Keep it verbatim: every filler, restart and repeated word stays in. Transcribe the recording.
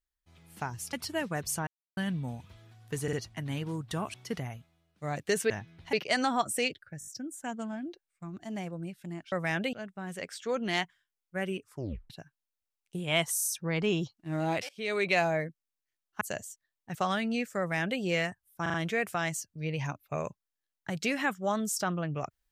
fast. Head to their website to learn more. Visit enable dot today. All right, this week, week in the hot seat, Kristen Sutherland from Enable Me Financial Rounding Advisor Extraordinaire, ready for better. Yes, ready. All right, here we go. Hi, sis. I'm following you for around a year. Find your advice really helpful. I do have one stumbling block.